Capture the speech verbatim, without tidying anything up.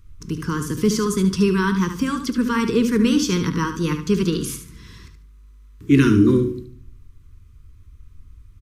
because officials in Tehran have failed to provide information about the activities. イランの